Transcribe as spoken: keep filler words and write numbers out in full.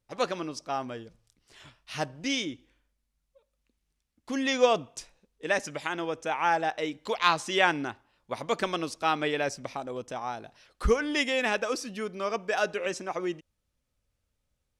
waxba kama nusqaamayo haddii kulligood ilaahay subxaanahu wa tacaala ay ku caasiyaanna waxba kama nusqaamayo ilaahay subxaanahu wa tacaala kulligeena hadda u sujuudno rabbi aad ducaysna wax weydiin